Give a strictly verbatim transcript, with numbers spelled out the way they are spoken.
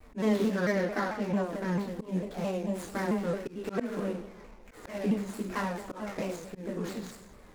Then he heard Doctor Hildebrand in the cave and sprang up joyfully, ready to see Kaz walk face through the bushes.